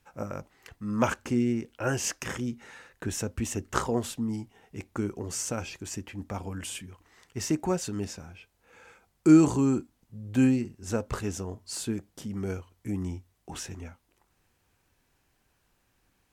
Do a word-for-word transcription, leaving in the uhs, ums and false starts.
euh, marqué, inscrit, que ça puisse être transmis et qu'on sache que c'est une parole sûre. Et c'est quoi ce message ? Heureux dès à présent ceux qui meurent unis au Seigneur.